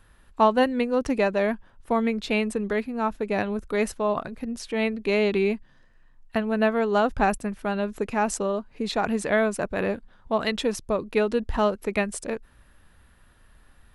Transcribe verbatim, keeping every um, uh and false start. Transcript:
All then mingle together, forming chains and breaking off again with graceful, unconstrained gaiety. And whenever Love passed in front of the castle, he shot his arrows up at it, while Interest spoke gilded pellets against it.